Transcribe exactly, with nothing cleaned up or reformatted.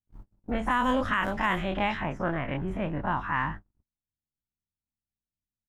ไม่ทราบว่าลูกค้าต้องการให้แก้ไขส่วนไหนเป็นพิเศษหรือเปล่าคะ